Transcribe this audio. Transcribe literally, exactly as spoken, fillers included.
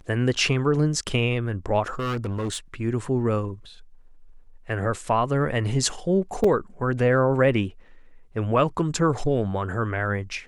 Then the chamberlains came and brought her the most beautiful robes. And her father and his whole court were there already, and welcomed her home on her marriage.